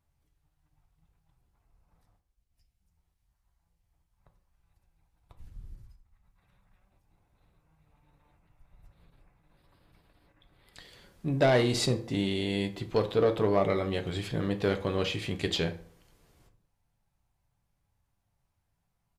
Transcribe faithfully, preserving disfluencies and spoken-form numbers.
Dai, senti, ti porterò a trovare la mia così finalmente la conosci finché c'è.